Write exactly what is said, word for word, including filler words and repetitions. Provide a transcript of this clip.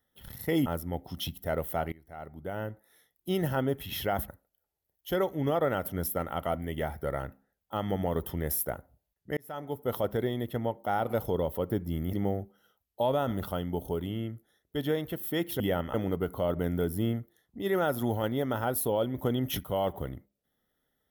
خیلی از ما کوچیک‌تر و فقیرتر بودن این همه پیشرفتن. چرا اونا رو نتونستن عقب نگه دارن اما ما رو تونستن؟ میثم گفت به خاطر اینه که ما غرق خرافات دینیم و آبم میخوایم بخوریم، به جای اینکه فکر لیممون رو به کار بندازیم میریم از روحانی محل سوال میکنیم چی کار کنیم.